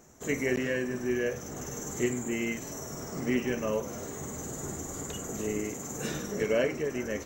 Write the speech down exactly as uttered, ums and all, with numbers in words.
Big areas in the in the region of the right area next